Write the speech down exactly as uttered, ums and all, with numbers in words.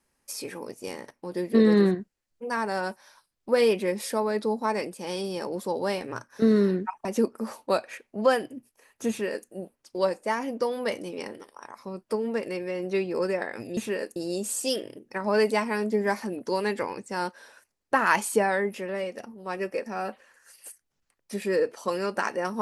洗手间，我就觉得就是嗯大的位置稍微多花点钱也无所谓嘛。嗯他就跟我说问，就是嗯我家是东北那边的嘛，然后东北那边就有点儿就是迷信，然后再加上就是很多那种像大仙儿之类的，我妈就给他就是朋友打电话。